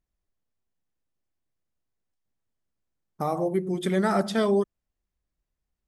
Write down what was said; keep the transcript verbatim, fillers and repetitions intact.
हाँ वो भी पूछ लेना। अच्छा, और